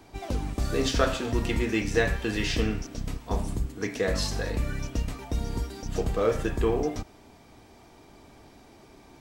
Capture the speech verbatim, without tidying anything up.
The instructions will give you the exact position of the gas stay for both the door